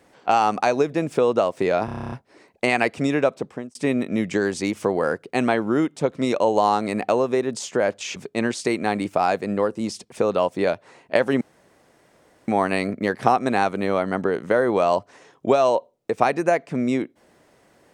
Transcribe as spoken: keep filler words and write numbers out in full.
Um, I lived in Philadelphia, and I commuted up to Princeton, New Jersey for work, and my route took me along an elevated stretch of Interstate ninety-five in Northeast Philadelphia every morning near Cottman Avenue. I remember it very well. Well, if I did that commute